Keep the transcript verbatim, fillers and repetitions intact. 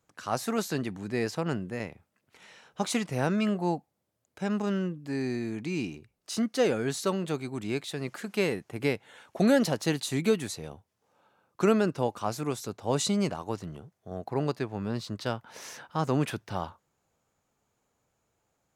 가수로서 이제 무대에 서는데 확실히 대한민국 팬분들이 진짜 열성적이고 리액션이 크게 되게 공연 자체를 즐겨주세요. 그러면 더 가수로서 더 신이 나거든요. 어, 그런 것들 보면 진짜 아 너무 좋다.